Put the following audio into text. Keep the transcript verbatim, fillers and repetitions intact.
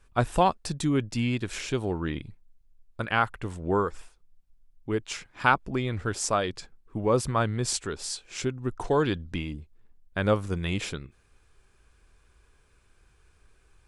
I thought to do a deed of chivalry, an act of worth, which, haply in her sight, who was my mistress, should recorded be, and of the nation.